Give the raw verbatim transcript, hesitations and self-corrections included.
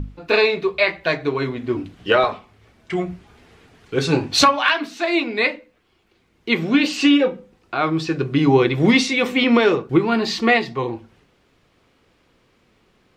train to act like the way we do. Yeah. True. Listen. So I'm saying, ne? If we see a, I almost said the B word. If we see a female, we wanna smash, bro.